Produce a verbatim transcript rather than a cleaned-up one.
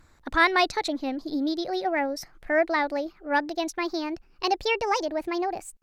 Upon my touching him, he immediately arose, purred loudly, rubbed against my hand, and appeared delighted with my notice.